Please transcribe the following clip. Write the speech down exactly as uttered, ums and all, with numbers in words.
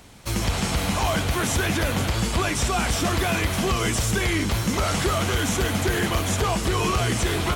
Precision, late slash, organic fluid, steam, mechanistic demons copulating.